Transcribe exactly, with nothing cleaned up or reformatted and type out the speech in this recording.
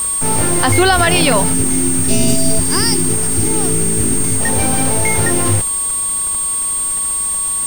Azul, amarillo.